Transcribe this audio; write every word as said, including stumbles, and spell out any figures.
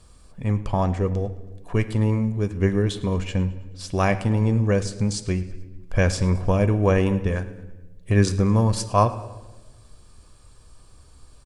imponderable, quickening with vigorous motion, slackening in rest and sleep, passing quite away in death. It is the most op